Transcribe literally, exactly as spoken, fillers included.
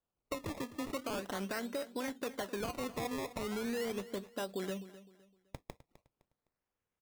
Este supuso para el cantante un espectacular retorno al mundo del espectáculo.